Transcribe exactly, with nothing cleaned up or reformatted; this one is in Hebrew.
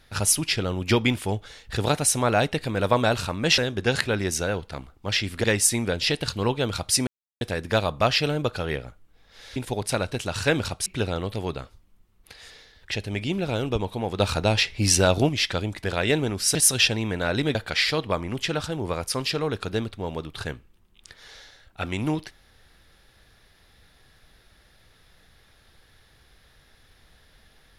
החסות שלנו, ג'וב אינפו, חברת השמה להייטק המלווה מעל חמש שנים בדרך כלל יזהה אותם, מה שיפגע גייסים ואנשי טכנולוגיה מחפשים את האתגר הבא שלהם בקריירה. אינפו רוצה לתת לכם מחפשים לרעיונות עבודה. כשאתם מגיעים לרעיון במקום עבודה חדש, היזהרו משקרים. מראיין מנוסה עשר שנים מנהלים מגע קשות באמינות שלכם וברצון שלו לקדם את מועמדותכם. אמינות